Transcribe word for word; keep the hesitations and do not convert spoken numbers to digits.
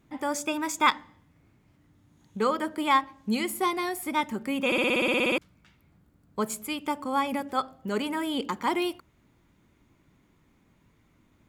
担当していました。朗読やニュースアナウンスが得意です。落ち着いた声色とノリのいい明るい